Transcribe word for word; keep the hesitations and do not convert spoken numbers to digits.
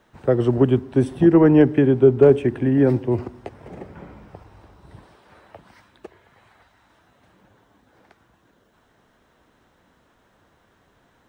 Также будет тестирование перед отдачей клиенту.